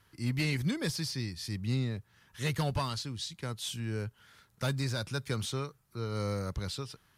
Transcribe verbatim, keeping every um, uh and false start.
est bienvenu, mais c'est, c'est, c'est bien récompensé aussi quand tu euh, t'aides des athlètes comme ça. Euh, après ça,